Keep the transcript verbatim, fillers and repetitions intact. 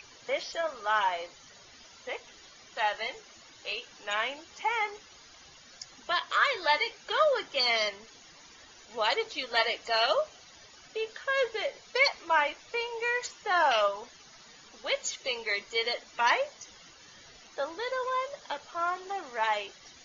Official lives. Six, seven, eight, nine, ten. But I let it go again. Why did you let it go? Because it bit my finger so. Which finger did it bite? The little one upon the right.